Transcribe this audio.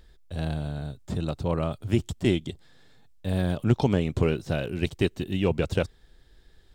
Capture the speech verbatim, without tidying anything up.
eh, till att vara viktig. Eh, och nu kommer jag in på det så här riktigt jobbiga träff.